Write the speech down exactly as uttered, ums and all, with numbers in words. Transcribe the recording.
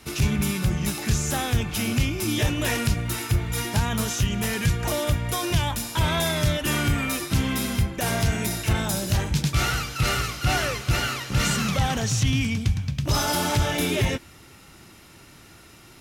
君の行く先に楽しめることがあるんだから素晴らしい